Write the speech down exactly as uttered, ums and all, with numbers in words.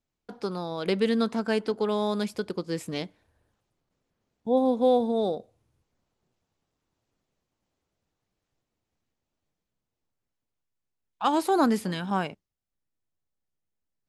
アートのレベルの高いところの人ってことですね。ほうほうほう。ああ、そうなんですね。はい。